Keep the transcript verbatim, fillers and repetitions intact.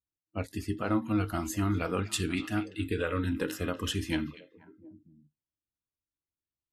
Participaron con la canción La Dolce Vita y quedaron en tercera posición.